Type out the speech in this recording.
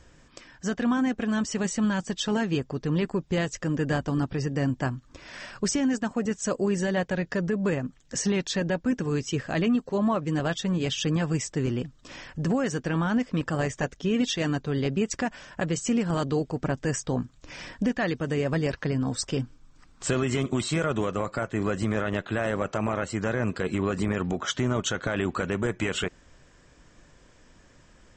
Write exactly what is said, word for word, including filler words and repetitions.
Затрыманыя прынамсі васемнаццаць чалавек, у тым ліку пяць кандыдатаў на прэзідэнта. Усе яны знаходзяцца ў ізалятары ка дэ бэ. Следчыя дапытваюць іх, але нікому абвінавачанне яшчэ не выставілі. Двое затрыманых, Мікалай Статкевіч і Анатоль Лябедзька, абвясцілі галадоўку пратэсту. Дэталі падае Валер Каліноўскі. Целый день у сераду адвакаты Владимира Някляева, Тамара Сидоренко и Владимир Букштынов чакалі ў ка дэ бэ першай